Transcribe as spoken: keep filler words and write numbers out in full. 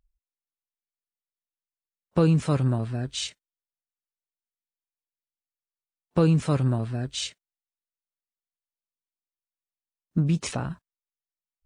Poinformować. Poinformować. Bitwa.